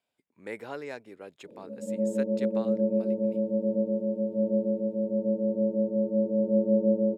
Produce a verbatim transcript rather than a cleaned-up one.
ꯃꯦꯘꯥꯂꯌꯥꯒꯤ ꯔꯥꯖ꯭ꯌꯄꯥꯜ ꯑꯁꯤ ꯁꯇ꯭ꯌꯄꯥꯜ ꯃꯥꯂꯤꯛꯅꯤ꯫